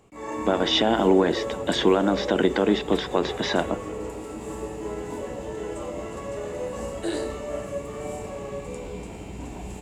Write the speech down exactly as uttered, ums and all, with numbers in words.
Va baixar a l'oest, assolant els territoris pels quals passava.